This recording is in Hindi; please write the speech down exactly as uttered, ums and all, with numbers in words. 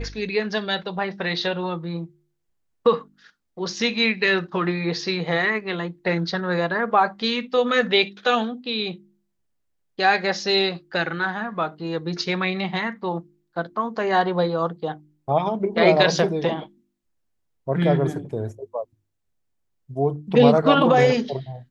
एक्सपीरियंस है, मैं तो भाई फ्रेशर हूँ अभी। तो उसी की टे- थोड़ी सी है कि लाइक टेंशन वगैरह है। बाकी तो मैं देखता हूँ कि क्या कैसे करना है। बाकी अभी छह महीने हैं तो करता हूँ तैयारी भाई, और क्या हाँ हाँ क्या बिल्कुल ही कर आराम से सकते हैं। देखो। और क्या हम्म कर हम्म। सकते हैं, सही बात। वो तुम्हारा काम बिल्कुल तो मेहनत भाई। करना है।